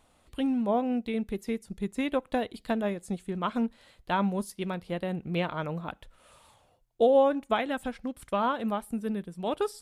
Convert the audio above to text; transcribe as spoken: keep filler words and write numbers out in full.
bringe morgen den P C zum P C-Doktor, ich kann da jetzt nicht viel machen, da muss jemand her, der mehr Ahnung hat. Und weil er verschnupft war, im wahrsten Sinne des Wortes,